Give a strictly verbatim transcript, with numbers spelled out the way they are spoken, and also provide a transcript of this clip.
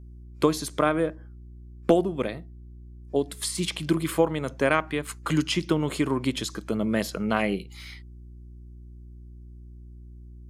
той се справя по-добре от всички други форми на терапия, включително хирургическата намеса, най-